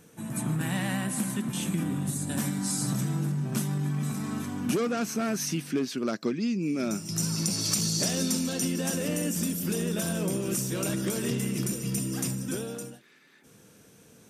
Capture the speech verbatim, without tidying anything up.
Jonathan sifflait sur la colline. Elle m'a dit d'aller siffler là-haut sur la colline.